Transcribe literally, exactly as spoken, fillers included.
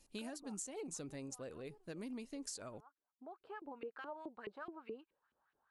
He has been saying some things lately that made me think so. मुख्य भूमिका वो बजावी